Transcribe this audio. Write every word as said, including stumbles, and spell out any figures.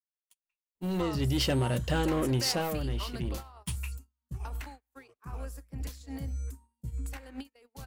nne zidisha mara tano ni sawa na ishirini.